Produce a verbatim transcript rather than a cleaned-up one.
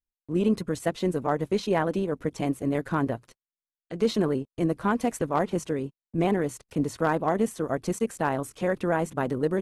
leading to perceptions of artificiality or pretense in their conduct. Additionally, in the context of art history, mannerist can describe artists or artistic styles characterized by deliberate,